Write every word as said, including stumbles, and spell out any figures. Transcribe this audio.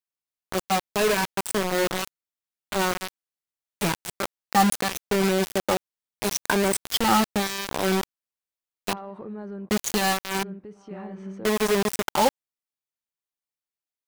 ganz, ganz komisch, echt anders schlafen und auch immer so ein bisschen, so ein bisschen, es ist irgendwie so